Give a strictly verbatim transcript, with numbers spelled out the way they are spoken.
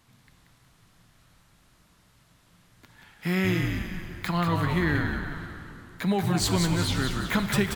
Hey, come on over here. Come over and swim in this river. Come take